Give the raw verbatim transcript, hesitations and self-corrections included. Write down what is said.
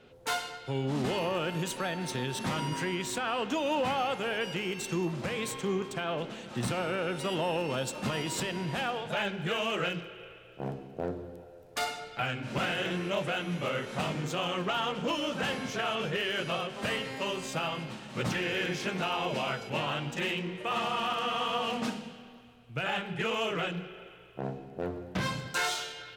Who would his friends, his country sell, do other deeds too base to tell, deserves the lowest place in hell, Van Buren. And when November comes around, who then shall hear the fateful sound? Magician, thou art wanting found, Van Buren.